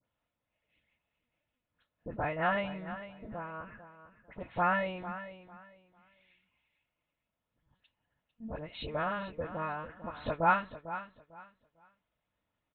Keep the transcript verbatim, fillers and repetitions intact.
כפיים, בכתפיים, בנשימה ובמחשבה.